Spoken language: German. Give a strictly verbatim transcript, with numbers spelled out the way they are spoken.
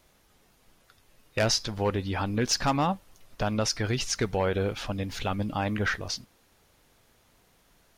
Erst wurde die Handelskammer, dann das Gerichtsgebäude von den Flammen eingeschlossen.